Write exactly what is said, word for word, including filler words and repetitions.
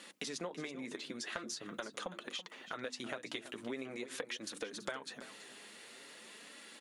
It is not merely that he was handsome and accomplished, and that he had the gift of winning the affections of those about him.